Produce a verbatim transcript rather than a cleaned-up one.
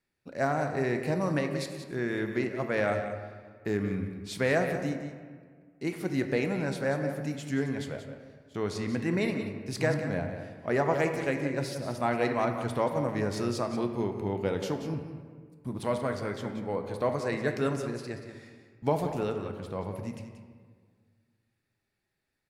Er, øh, kan noget magisk øh, ved at være øh, svære, fordi, ikke fordi at banerne er svære, men fordi styringen er svær, så at sige. Men det er meningen, det skal den være. Og jeg var rigtig, rigtig, jeg har snakket rigtig meget med Christoffer, når vi har siddet sammen ude på, på redaktionen, på Trodsparksredaktionen, hvor Christoffer sagde, jeg glæder mig til det, jeg siger, hvorfor glæder du dig, Christoffer? Fordi